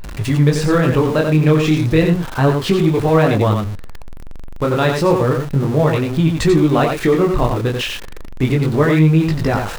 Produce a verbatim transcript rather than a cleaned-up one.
If you miss her and don't let me know she's been, I'll kill you before anyone. When the night's over, in the morning, he too, like Fyodor Pavlovich, begins worrying me to death.